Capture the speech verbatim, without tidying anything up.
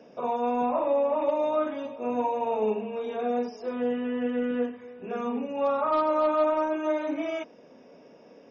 और को मुयस्सर न हुआ